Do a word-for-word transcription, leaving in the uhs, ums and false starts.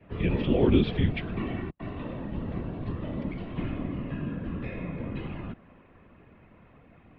in Florida's future.